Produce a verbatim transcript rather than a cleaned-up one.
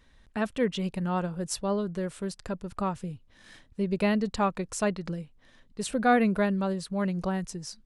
After Jake and Otto had swallowed their first cup of coffee, they began to talk excitedly, disregarding grandmother's warning glances.